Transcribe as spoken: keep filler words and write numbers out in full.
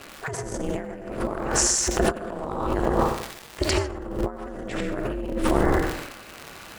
Presently there lay before us, a little along the wall, the town or village we were aiming for.